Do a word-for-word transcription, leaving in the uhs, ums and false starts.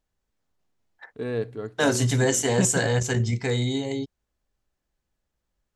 É, pior que Não, tem se isso tivesse mesmo. essa, essa dica aí, aí